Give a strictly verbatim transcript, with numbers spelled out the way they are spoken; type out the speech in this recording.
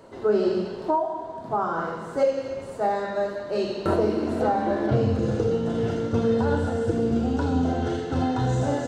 three, four, five, six, seven, eight, six, seven, eight.